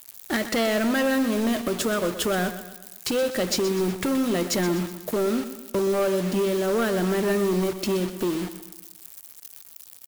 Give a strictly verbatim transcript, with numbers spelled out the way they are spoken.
Atera ma rangine ocwak ocwak tye ka cimo tung lacam kun ongolo dye lawala ma rangine tye pink.